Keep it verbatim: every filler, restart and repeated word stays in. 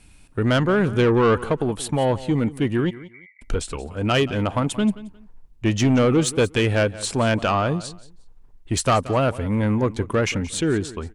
Remember, there were a couple of small human figurines, Pistol, a knight and a huntsman? Did you notice that they had slant eyes? He stopped laughing and looked at Gresham seriously.